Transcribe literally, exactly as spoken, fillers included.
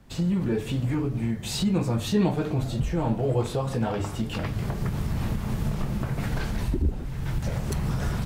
psy ou la figure du psy dans un film en fait constitue un bon ressort scénaristique.